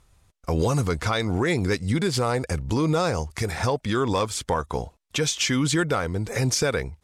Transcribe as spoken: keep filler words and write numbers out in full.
A one-of-a-kind ring that you design at Blue Nile can help your love sparkle. Just choose your diamond and setting.